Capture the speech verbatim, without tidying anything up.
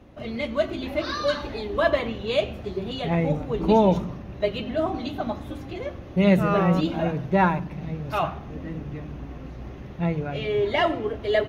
الندوات اللي فاتت قلت الوبريات اللي هي الكوخ والمشمش بجيب لهم ليفه مخصوص كده لازم. ايوه ابداعك. ايوه اه ايوه, أيوة. لو لو